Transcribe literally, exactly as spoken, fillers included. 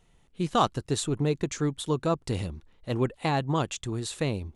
He thought that this would make the troops look up to him and would add much to his fame.